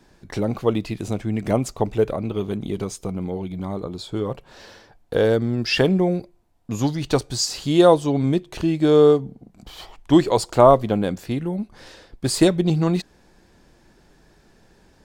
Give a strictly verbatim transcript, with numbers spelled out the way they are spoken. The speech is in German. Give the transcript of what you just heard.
Klangqualität ist natürlich eine ganz komplett andere, wenn ihr das dann im Original alles hört. Ähm, Schändung, so wie ich das bisher so mitkriege, durchaus klar wieder eine Empfehlung. Bisher bin ich noch nicht